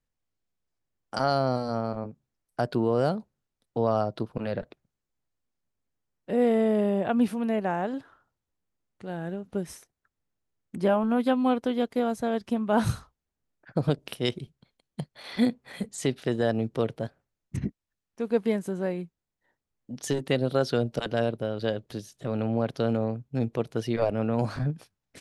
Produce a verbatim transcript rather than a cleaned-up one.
¿A, a tu boda o a tu funeral? Eh, a mi funeral, claro, pues ya uno ya muerto, ya que va a saber quién va. Ok. Sí, pues ya no importa. ¿Tú qué piensas ahí? Sí, tienes razón en toda la verdad. O sea, pues ya uno muerto no, no importa si van o no van.